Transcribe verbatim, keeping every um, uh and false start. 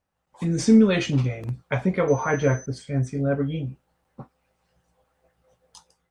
In the simulation game, I think I will hijack this fancy Lamborghini.